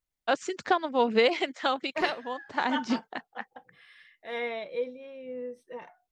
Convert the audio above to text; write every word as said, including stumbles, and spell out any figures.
Eu sinto que eu não vou ver, então fica à vontade. É, eles, eh